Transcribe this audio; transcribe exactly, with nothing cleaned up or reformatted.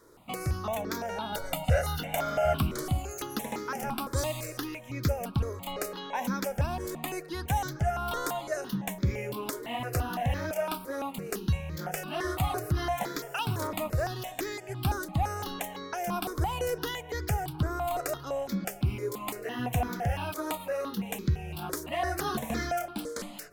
Oh man, just I have a very big ego too. I have a very big ego too. Yeah, he will never ever fail me. Has never failed. I have a very big ego too. I have a very big ego too. He will never ever fail me. Has never failed.